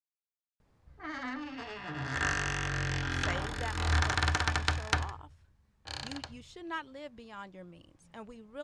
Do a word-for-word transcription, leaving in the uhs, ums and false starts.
that all the time to show off. You, you should not live beyond your means. And we really